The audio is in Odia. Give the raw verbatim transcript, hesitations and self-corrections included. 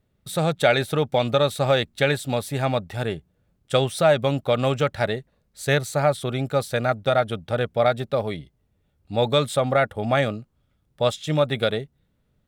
ଷୋଳଶହ ଚାଳିଶ ରୁ ପନ୍ଦରଶହ ଏକଚାଳିଶ ମସିହା ମଧ୍ୟରେ ଚୌସା ଏବଂ କନୌଜଠାରେ ଶେର୍ ଶାହ ସୁରୀଙ୍କ ସେନା ଦ୍ୱାରା ଯୁଦ୍ଧରେ ପରାଜିତ ହୋଇ ମୋଗଲ ସମ୍ରାଟ ହୁମାୟୁନ୍ ପଶ୍ଚିମ ଦିଗରେ